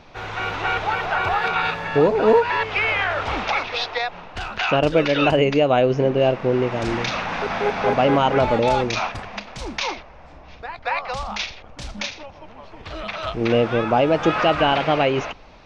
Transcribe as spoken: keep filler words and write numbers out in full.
ओ ओ sir पे डंडा दे दिया भाई उसने तो यार, खून निकाल लिया। तो भाई मारना पड़ेगा मुझे। नहीं फिर भाई मैं चुपचाप जा रहा था भाई।